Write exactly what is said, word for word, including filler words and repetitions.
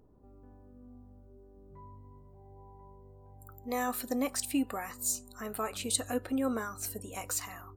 Now for the next few breaths, I invite you to open your mouth for the exhale.